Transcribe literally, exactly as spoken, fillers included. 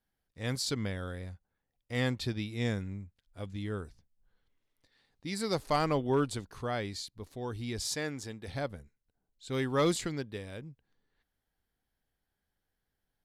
and Samaria, and to the end of the earth. These are the final words of Christ before he ascends into heaven. So he rose from the dead.